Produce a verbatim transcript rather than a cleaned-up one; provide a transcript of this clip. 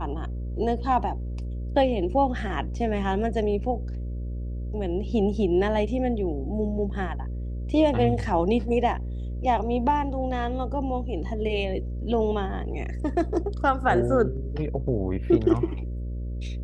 ฝันอะนึกภาพแบบเคยเห็นพวกหาดใช่ไหมคะมันจะมีพวกเหมือนหินหินอะไรที่มันอยู่มุมมุมหาดอะที่มันเป็นอ่าเขานิดๆอะอยากมีบ้านตรงนั้นแล้วก็มองเห็นทะเลลงมาอย่างเงี้ยความฝัโอ้นสุด ยโอ้โหฟินเนาะ